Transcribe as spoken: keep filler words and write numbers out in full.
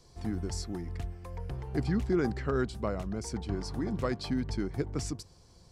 you this week. If you feel encouraged by our messages, we invite you to hit the subscribe